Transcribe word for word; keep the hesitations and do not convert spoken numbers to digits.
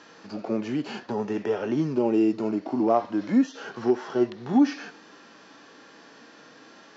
vous conduit dans des berlines, dans les, dans les couloirs de bus, vos frais de bouche,